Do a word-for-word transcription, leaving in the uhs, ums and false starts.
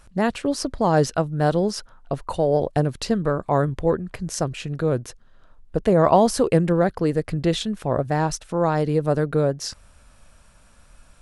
Natural supplies of metals, of coal, and of timber are important consumption goods, but they are also indirectly the condition for a vast variety of other goods.